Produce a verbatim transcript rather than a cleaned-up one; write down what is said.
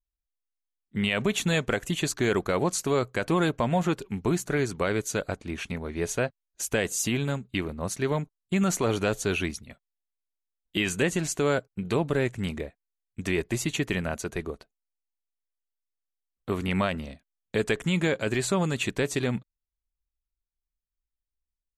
Необычное практическое руководство, которое поможет быстро избавиться от лишнего веса, стать сильным и выносливым и наслаждаться жизнью. Издательство «Добрая книга», две тысячи тринадцатый год. Внимание! Эта книга адресована читателям